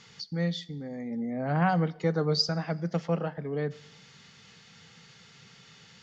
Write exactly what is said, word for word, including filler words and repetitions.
بس ماشي، ما يعني هعمل كده، بس انا حبيت افرح الولاد.